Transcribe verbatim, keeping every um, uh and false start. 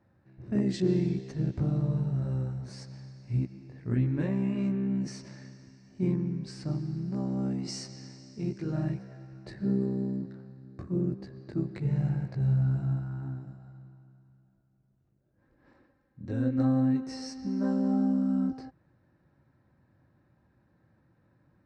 Vegetables, it remains. Him some noise, it like to put together. The night's not